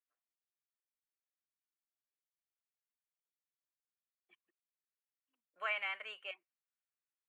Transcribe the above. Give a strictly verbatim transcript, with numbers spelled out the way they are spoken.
Bueno, Enrique.